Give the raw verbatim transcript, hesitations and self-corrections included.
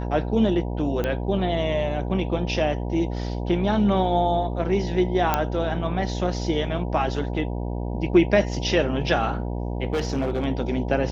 alcune letture, alcune, alcuni concetti che mi hanno risvegliato e hanno messo assieme un puzzle che, di cui i pezzi c'erano già, e questo è un argomento che mi interessa